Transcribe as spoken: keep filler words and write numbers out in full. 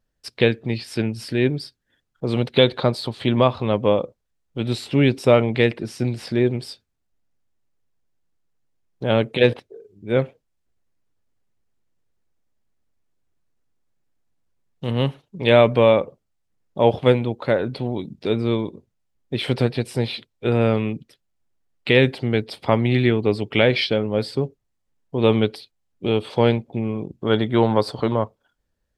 ist Geld nicht Sinn des Lebens? Also mit Geld kannst du viel machen, aber würdest du jetzt sagen, Geld ist Sinn des Lebens? Ja, Geld, ja. Mhm. Ja, aber auch wenn du, kei- du, also ich würde halt jetzt nicht ähm, Geld mit Familie oder so gleichstellen, weißt du? Oder mit äh, Freunden, Religion, was auch immer.